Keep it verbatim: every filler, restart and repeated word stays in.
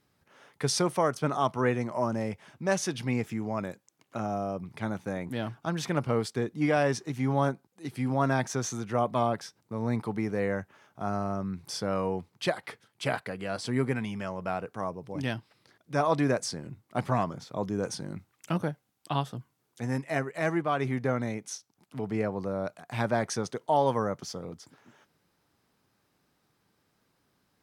Because so far it's been operating on a message me if you want it um, kind of thing. Yeah. I'm just going to post it. You guys, if you want if you want access to the Dropbox, the link will be there. Um, so check, check, I guess. Or you'll get an email about it probably. Yeah. That, I'll do that soon. I promise. I'll do that soon. Okay. Awesome. And then every, everybody who donates will be able to have access to all of our episodes.